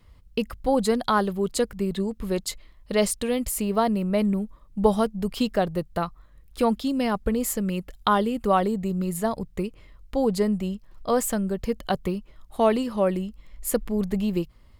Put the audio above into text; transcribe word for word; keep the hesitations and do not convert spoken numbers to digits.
ਇੱਕ ਭੋਜਨ ਆਲਵੋਚਕ ਦੇ ਰੂਪ ਵਿੱਚ, ਰੈਸਟੋਰੈਂਟ ਸੇਵਾ ਨੇ ਮੈਨੂੰ ਬਹੁਤ ਦੁਖੀ ਕਰ ਦਿੱਤਾ ਕਿਉਂਕਿ ਮੈਂ ਆਪਣੇ ਸਮੇਤ ਆਲੇ ਦੁਆਲੇ ਦੇ ਮੇਜ਼ਾਂ ਉੱਤੇ ਭੋਜਨ ਦੀ ਅਸੰਗਠਿਤ ਅਤੇ ਹੌਲੀ ਹੌਲੀ ਸਪੁਰਦਗੀ ਵੇਖੀ